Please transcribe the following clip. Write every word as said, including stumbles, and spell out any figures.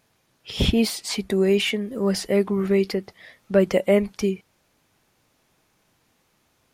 His situation was aggravated by the empty